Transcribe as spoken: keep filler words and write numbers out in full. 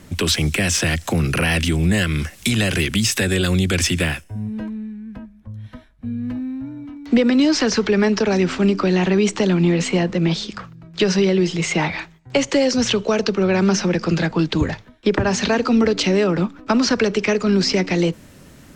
En casa con Radio UNAM y la revista de la universidad. Bienvenidos al suplemento radiofónico de la revista de la Universidad de México. Yo soy Luis Liceaga. Este es nuestro cuarto programa sobre contracultura. Y para cerrar con broche de oro, vamos a platicar con Lucía Calet.